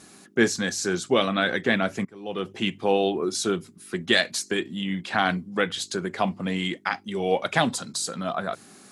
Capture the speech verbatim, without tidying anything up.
business as well. And I, again, I think a lot of people sort of forget that you can register the company at your accountants. And I,